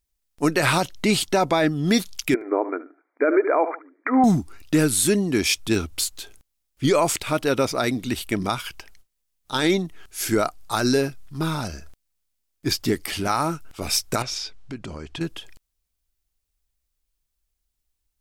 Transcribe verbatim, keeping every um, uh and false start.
Und er hat dich dabei mitgenommen, damit auch du der Sünde stirbst. Wie oft hat er das eigentlich gemacht? Ein für alle Mal. Ist dir klar, was das bedeutet?